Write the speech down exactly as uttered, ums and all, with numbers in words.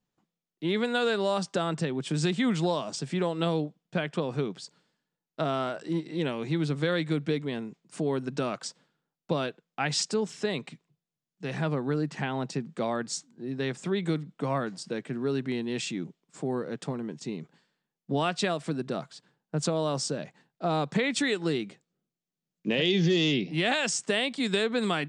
even though they lost Dante, which was a huge loss, if you don't know Pac twelve hoops, uh, you, you know, he was a very good big man for the Ducks, but I still think they have a really talented guards. They have three good guards that could really be an issue for a tournament team. Watch out for the Ducks. That's all I'll say. Uh, Patriot League. Navy. Yes. Thank you. They've been my